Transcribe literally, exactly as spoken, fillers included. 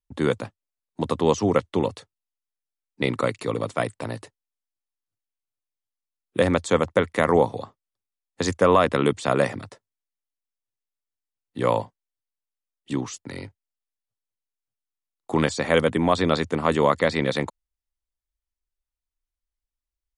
työtä, mutta tuo suuret tulot. Niin kaikki olivat väittäneet. Lehmät syövät pelkkää ruohoa, ja sitten laite lypsää lehmät. Joo, just niin. Kunnes se helvetin masina sitten hajoaa käsin ja sen